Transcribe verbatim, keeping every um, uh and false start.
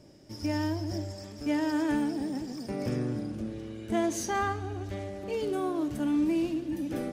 Yeah, yeah, that's how you know what I mean.